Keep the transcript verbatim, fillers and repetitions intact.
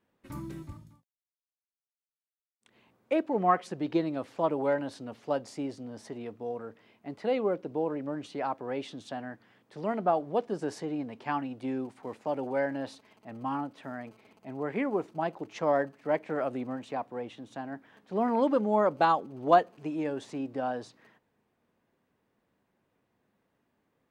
April marks the beginning of flood awareness and the flood season in the City of Boulder, and today we're at the Boulder Emergency Operations Center to learn about what does the city and the county do for flood awareness and monitoring. And we're here with Michael Chard, Director of the Emergency Operations Center, to learn a little bit more about what the E O C does.